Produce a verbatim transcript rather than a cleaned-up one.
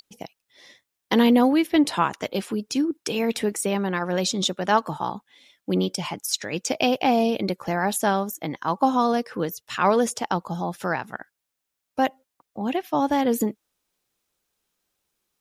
And I know we've been taught that if we do dare to examine our relationship with alcohol, we need to head straight to A A and declare ourselves an alcoholic who is powerless to alcohol forever. But what if all that isn't